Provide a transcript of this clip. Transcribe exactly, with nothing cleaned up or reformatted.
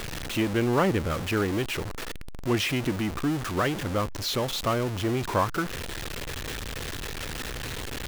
She had been right about Jerry Mitchell. Was she to be proved right about the self-styled Jimmy Crocker?